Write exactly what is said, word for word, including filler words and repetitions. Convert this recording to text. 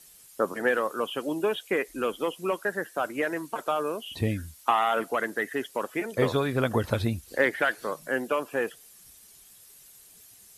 Lo primero. Lo segundo es que los dos bloques estarían empatados sí. al cuarenta y seis por ciento. Eso dice la encuesta, sí. Exacto. Entonces,